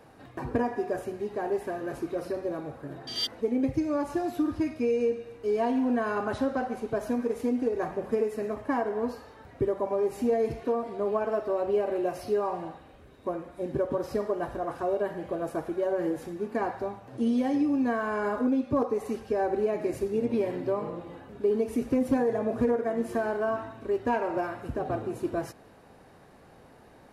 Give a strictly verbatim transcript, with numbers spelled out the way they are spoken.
Las prácticas sindicales a la situación de la mujer. De la investigación surge que eh, hay una mayor participación creciente de las mujeres en los cargos, pero como decía, esto no guarda todavía relación con, en proporción con las trabajadoras ni con las afiliadas del sindicato. Y hay una, una hipótesis que habría que seguir viendo: la inexistencia de la mujer organizada retarda esta participación.